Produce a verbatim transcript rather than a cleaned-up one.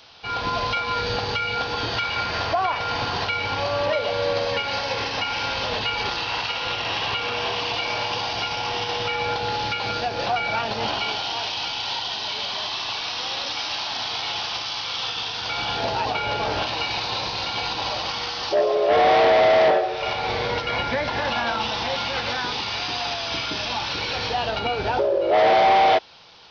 Load up.